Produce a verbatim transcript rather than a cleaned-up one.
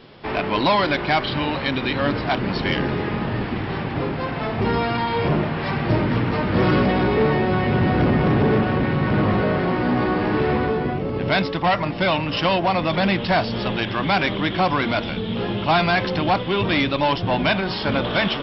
that will lower the capsule into the Earth's atmosphere. Defense Department films show one of the many tests of the dramatic recovery method, climaxed to what will be the most momentous and adventurous